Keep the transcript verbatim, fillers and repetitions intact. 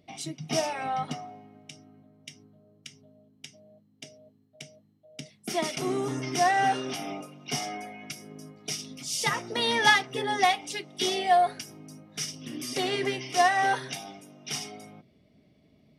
your girl. Said, ooh, girl, shock me like an electric eel, baby girl.